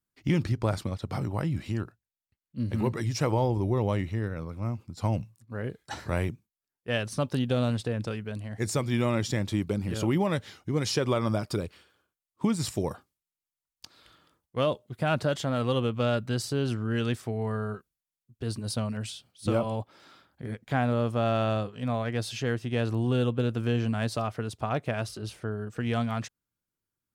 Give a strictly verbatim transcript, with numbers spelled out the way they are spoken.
Even people ask me all the time, Bobby, why are you here? Mm-hmm. Like, what, you travel all over the world while you're here. I'm like, well, it's home. Right. Right. Yeah, it's something you don't understand until you've been here. It's something you don't understand until you've been here. Yep. So we want to we want to shed light on that today. Who is this for? Well, we kind of touched on it a little bit, but this is really for business owners. So yep. kind of, uh, you know, I guess to share with you guys a little bit of the vision I saw for this podcast is for, for young entrepreneurs.